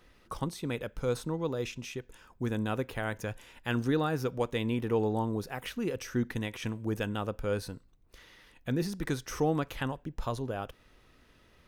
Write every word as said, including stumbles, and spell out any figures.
consummate a personal relationship with another character and realize that what they needed all along was actually a true connection with another person. And this is because trauma cannot be puzzled out.